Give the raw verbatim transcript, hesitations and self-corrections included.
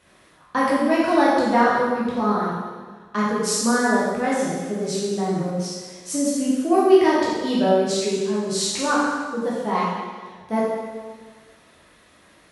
I could recollect about your reply. I could smile at present for this remembrance, since before we got to Ebury Street I was struck with the fact that